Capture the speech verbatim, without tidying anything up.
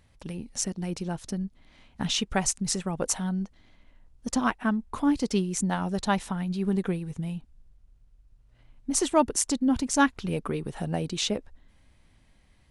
said Lady Lufton, as she pressed Missus Roberts' hand, "that I am quite at ease now that I find you will agree with me." Missus Roberts did not exactly agree with her ladyship.